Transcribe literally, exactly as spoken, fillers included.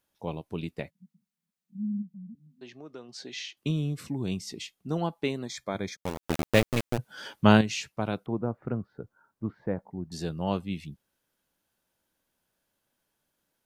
Escola Politécnica. Das mudanças e influências, não apenas para a Escola Politécnica, mas para toda a França do século dezenove e vinte.